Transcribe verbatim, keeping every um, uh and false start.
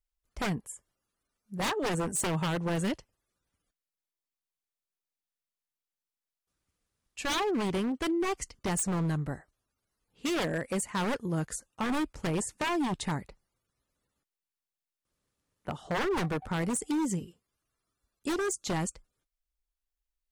Tense. That wasn't so hard, was it? Try reading the next decimal number. Here is how it looks on a place value chart. The whole number part is easy. It is just